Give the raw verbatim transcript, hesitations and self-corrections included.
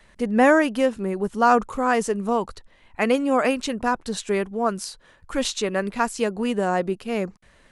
did Mary give me, with loud cries invoked, and in your ancient baptistry at once Christian and Cassia Guida I became.